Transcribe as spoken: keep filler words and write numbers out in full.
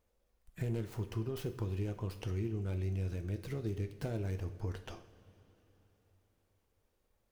En el futuro se podría construir una línea de metro directa al aeropuerto.